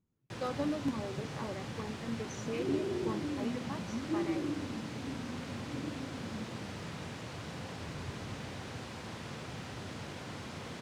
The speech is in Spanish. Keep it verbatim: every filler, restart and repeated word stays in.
Todos los modelos ahora cuentan de serie con airbags para ello.